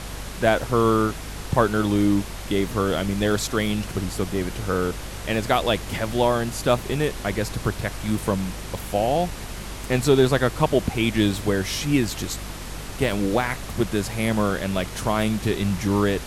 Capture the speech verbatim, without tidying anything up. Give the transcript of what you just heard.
that her partner Lou gave her. I mean, they're estranged, but he still gave it to her. And it's got like Kevlar and stuff in it, I guess, to protect you from a fall. And so there's like a couple pages where she is just getting whacked with this hammer and like trying to endure it